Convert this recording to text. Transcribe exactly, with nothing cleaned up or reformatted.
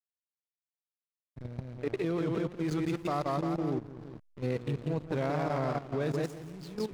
Eu, eu, eu preciso de fato é, encontrar o exercício